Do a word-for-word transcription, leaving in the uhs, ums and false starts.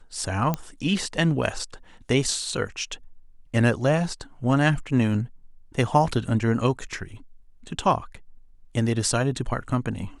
South, east, and west they searched, and at last, one afternoon, they halted under an oak tree to talk, and they decided to part company.